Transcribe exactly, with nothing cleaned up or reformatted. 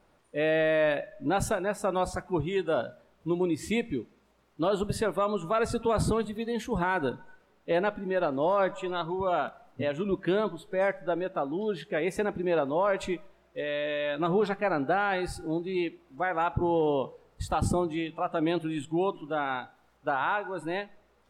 é, nessa, nessa nossa corrida no município, nós observamos várias situações de vida enxurrada. É, na Primeira Norte, na rua é, Júlio Campos, perto da Metalúrgica, esse é na Primeira Norte, é, na rua Jacarandás, onde vai lá para a estação de tratamento de esgoto da, da Águas, né?